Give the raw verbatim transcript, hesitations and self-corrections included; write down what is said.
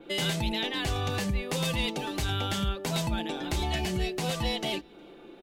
Amina na rozi wone tunga kwa pana amina kaze kote dek